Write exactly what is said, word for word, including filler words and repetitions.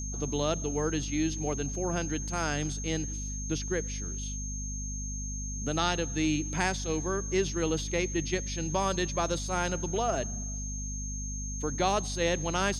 the blood. The word is used more than four hundred times in the Scriptures. The night of the Passover, Israel escaped Egyptian bondage by the sign of the blood. For God said, when I